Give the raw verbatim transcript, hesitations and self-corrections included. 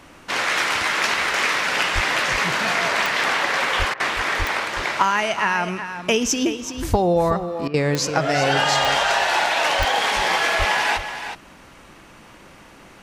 I am eighty-four years of age.